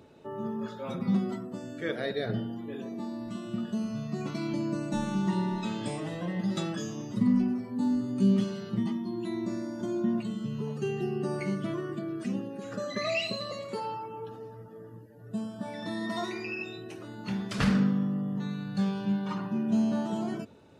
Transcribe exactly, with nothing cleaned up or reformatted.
How's it going? Good, how you doing? Good.